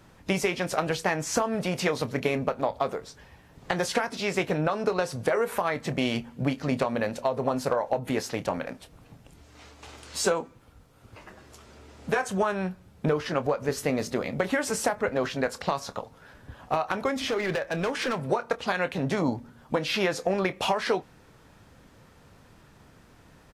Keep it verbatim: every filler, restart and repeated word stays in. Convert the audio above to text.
These agents understand some details of the game but not others. And the strategies they can nonetheless verify to be weakly dominant are the ones that are obviously dominant. So that's one notion of what this thing is doing. But here's a separate notion that's classical. Uh, I'm going to show you that a notion of what the planner can do when she has only partial